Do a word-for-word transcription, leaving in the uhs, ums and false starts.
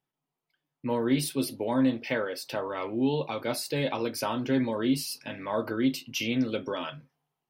Maurice was born in Paris to Raoul Auguste Alexandre Maurice and Marguerite Jeanne Lebrun.